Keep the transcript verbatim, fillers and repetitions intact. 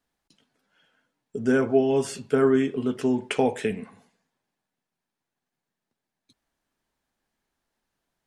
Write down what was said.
There was very little talking.